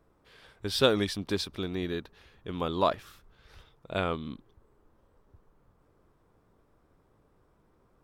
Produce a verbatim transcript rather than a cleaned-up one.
There's certainly some discipline needed in my life. Um,